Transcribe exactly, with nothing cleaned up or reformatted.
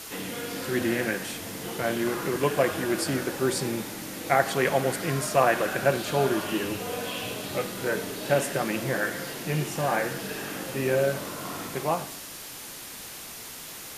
three D image, and you, it would look like you would see the person actually almost inside, like the head and shoulders view of the test dummy here, inside the, uh, the glass.